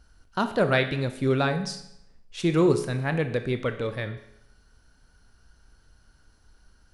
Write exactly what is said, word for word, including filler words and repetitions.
After writing a few lines, she rose and handed the paper to him.